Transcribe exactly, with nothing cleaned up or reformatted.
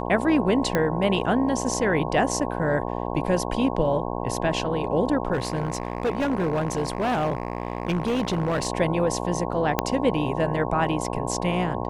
Every winter, many unnecessary deaths occur because people, especially older persons, but younger ones as well, engage in more strenuous physical activity than their bodies can stand.